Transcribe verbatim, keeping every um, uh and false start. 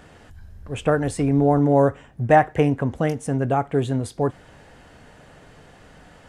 We're starting to see more and more back pain complaints in the doctors in the sport.